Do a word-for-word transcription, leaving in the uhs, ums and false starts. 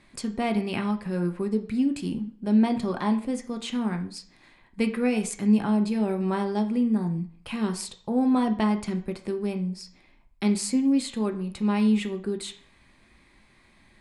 to bed in the alcove were the beauty, the mental and physical charms, the grace and the ardor of my lovely nun cast all my bad temper to the winds, and soon restored me to my usual good